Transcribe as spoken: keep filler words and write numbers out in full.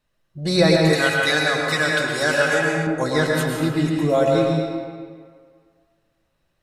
Bi aiten artean aukeratu beharraren oihartzun biblikoari